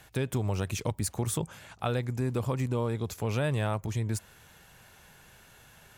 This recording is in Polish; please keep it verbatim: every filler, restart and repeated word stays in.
tytuł, może jakiś opis kursu, ale gdy dochodzi do jego tworzenia, a później dys-